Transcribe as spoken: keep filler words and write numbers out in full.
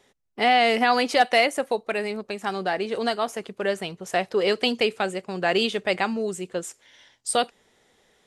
É, realmente, até se eu for, por exemplo, pensar no Darija, o negócio é que, por exemplo, certo? Eu tentei fazer com o Darija pegar músicas. Só